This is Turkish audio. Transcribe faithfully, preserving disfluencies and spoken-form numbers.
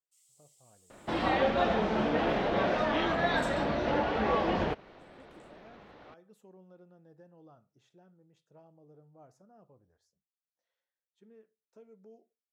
Kaygı sorunlarına neden olan işlenmemiş travmaların varsa ne yapabilirsin? Şimdi tabii bu